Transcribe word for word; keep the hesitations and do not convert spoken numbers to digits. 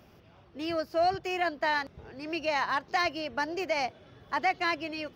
ನೀವು ಸೋಲ್ತೀರಂತ ನಿಮಗೆ ಅರ್ಥ ಆಗಿ ಬಂದಿದೆ. ಅದಕ್ಕಾಗಿ ನೀವು